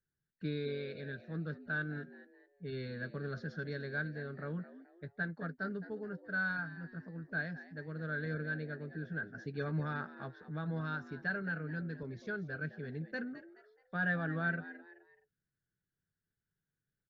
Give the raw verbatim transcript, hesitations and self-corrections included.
que en el fondo están, eh, de acuerdo a la asesoría legal de don Raúl, están coartando un poco nuestras nuestras facultades, de acuerdo a la ley orgánica constitucional. Así que vamos a, a, vamos a citar una reunión de comisión de régimen interno para evaluar